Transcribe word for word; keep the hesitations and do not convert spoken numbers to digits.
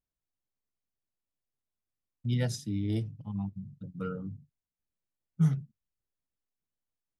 Iya sih, emang tebel.